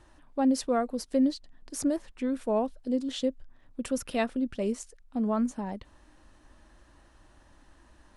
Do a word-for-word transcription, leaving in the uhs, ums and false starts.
When this work was finished, the smith drew forth a little ship, which was carefully placed on one side.